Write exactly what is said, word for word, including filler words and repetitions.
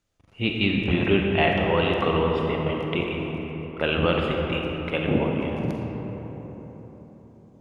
He is buried at Holy Cross Cemetery in Culver City, California.